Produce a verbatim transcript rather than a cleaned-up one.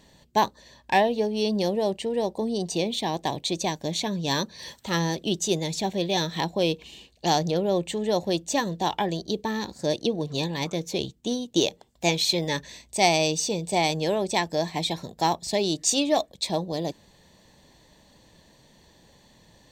磅，而由于牛肉、猪肉供应减少，导致价格上扬。他预计呢，消费量还会，呃，牛肉、猪肉会降到二零一八和一五年来的最低点。但是呢，在现在牛肉价格还是很高，所以鸡肉成为了